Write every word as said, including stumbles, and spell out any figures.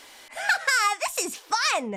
Haha, this is fun!